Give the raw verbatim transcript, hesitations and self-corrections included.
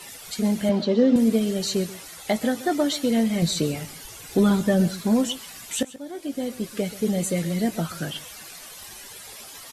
Çinin pencere önünde iyileşip, etrafta baş verən hər şeyə, qulaqdan tutmuş, uşaqlara qədər diqqətli nəzərlərə baxır.